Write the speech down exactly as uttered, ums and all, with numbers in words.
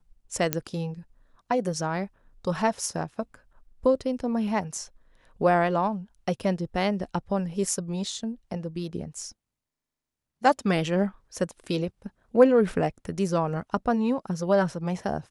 said the king. "I desire to have Suffolk put into my hands, where alone I can depend upon his submission and obedience." "That measure," said Philip, "will reflect this honor upon you as well as myself.